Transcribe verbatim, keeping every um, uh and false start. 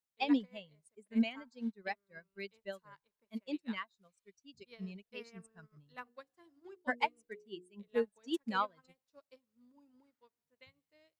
Emmy Haynes is the managing director of Bridge Builder, an international strategic communications company. Her expertise includes deep knowledge of